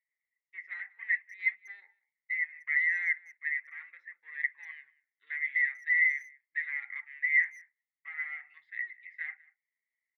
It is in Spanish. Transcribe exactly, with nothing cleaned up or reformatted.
quizás con el tiempo eh, vaya compenetrando ese poder con la habilidad de, de la apnea para, no sé, quizás